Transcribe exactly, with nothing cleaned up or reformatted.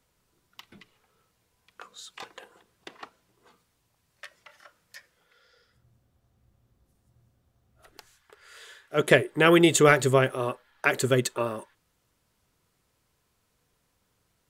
Split down. Okay, now we need to activate our activate our